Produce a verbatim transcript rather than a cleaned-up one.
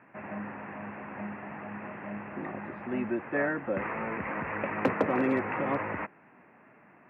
And I'll just leave it there, but it's sunning itself.